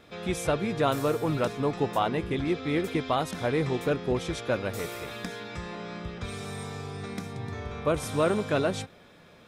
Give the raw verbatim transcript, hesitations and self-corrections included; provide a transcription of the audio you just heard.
कि सभी जानवर उन रत्नों को पाने के लिए पेड़ के पास खड़े होकर कोशिश कर रहे थे। पर स्वर्ण कलश